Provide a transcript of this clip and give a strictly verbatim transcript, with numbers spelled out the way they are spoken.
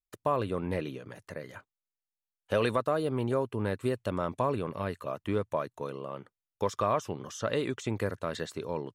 paljon neliömetrejä. He olivat aiemmin joutuneet viettämään paljon aikaa työpaikoillaan, koska asunnossa ei yksinkertaisesti ollut